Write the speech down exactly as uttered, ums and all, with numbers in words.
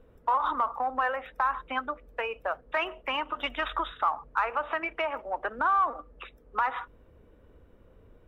forma como ela está sendo feita, sem tempo de discussão. Aí você me pergunta, não, mas